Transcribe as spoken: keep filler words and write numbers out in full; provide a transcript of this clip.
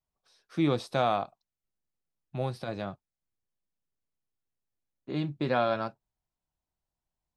付与したモンスターじゃん。エンペラーがな、